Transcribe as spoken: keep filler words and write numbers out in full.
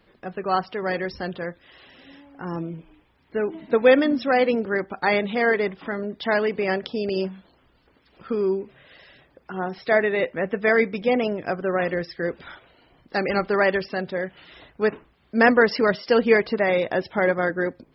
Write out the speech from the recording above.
of the Gloucester Writers Center. Um, the the women's writing group I inherited from Charlie Bianchini, who uh, started it at the very beginning of the writers group, I mean of the Writers Center, with members who are still here today as part of our group.